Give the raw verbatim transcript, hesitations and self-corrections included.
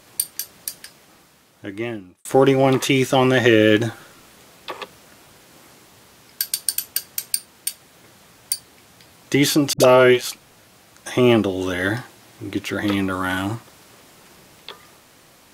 Again, forty-one teeth on the head. Decent sized handle there. You can get your hand around.